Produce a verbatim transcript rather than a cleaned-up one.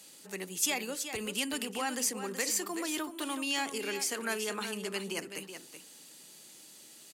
beneficiarios, permitiendo que puedan desenvolverse con mayor autonomía y realizar una vida más independiente.